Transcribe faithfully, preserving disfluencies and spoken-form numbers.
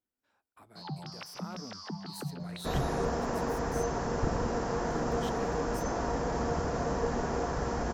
Aber in der Erfahrung ist sie meist schwierig zu fassen.